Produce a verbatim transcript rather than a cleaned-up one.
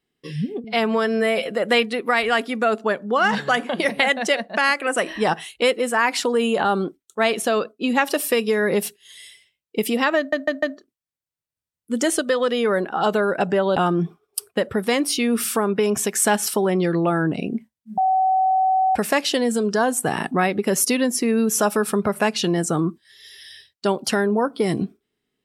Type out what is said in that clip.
Mm-hmm. And when they, they do, right, like you both went, what? Like your head tipped back. And I was like, yeah, it is actually, um, right. So you have to figure if, if you have a, a, a the disability or an other ability, um, that prevents you from being successful in your learning. Perfectionism does that, right? Because students who suffer from perfectionism don't turn work in.